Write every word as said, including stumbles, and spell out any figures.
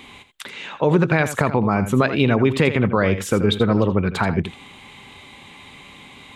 Over the past couple months, you know, we've taken a break, so there's been a little bit of time between.